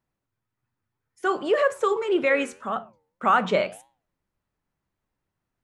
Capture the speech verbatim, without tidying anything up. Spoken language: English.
So you have so many various pro projects.